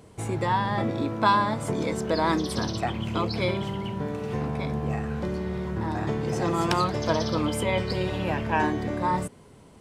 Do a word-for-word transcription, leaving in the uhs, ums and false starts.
Felicidad y paz y esperanza. Tranquilo. Ok. okay. Yeah. Uh, es un honor para conocerte acá en tu casa.